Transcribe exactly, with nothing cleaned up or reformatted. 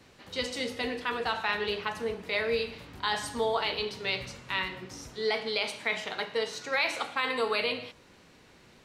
Just to spend time with our family, have something very uh, small and intimate and like less pressure. Like the stress of planning a wedding